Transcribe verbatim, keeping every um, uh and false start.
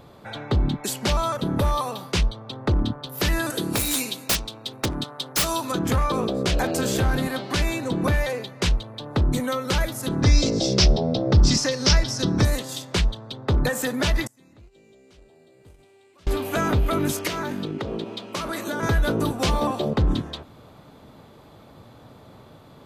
It's wall to wall, feel the heat through my drawers. I told Shawty to bring the wave. You know life's a beach. She said life's a bitch. That's it, Magic to fly from the sky. While we line up the wall.